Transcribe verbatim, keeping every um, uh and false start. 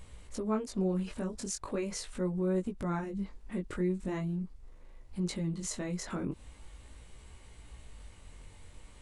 So once more he felt his quest for a worthy bride had proved vain, and turned his face home.